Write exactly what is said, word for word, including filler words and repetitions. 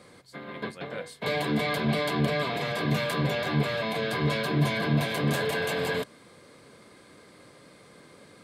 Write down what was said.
So it goes like this.